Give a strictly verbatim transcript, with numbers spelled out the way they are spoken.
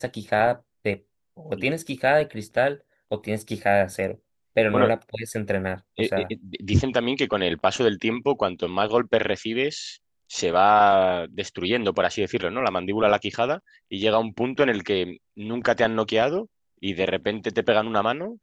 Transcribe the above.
esa quijada de, o tienes quijada de cristal o tienes quijada de acero, pero no Bueno, la puedes entrenar. O eh, sea, eh, dicen también que con el paso del tiempo, cuanto más golpes recibes, se va destruyendo, por así decirlo, ¿no? La mandíbula, la quijada, y llega un punto en el que nunca te han noqueado y de repente te pegan una mano